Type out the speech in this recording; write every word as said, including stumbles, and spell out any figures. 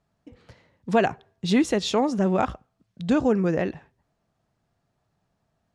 Voilà, j'ai eu cette chance d'avoir deux rôles modèles.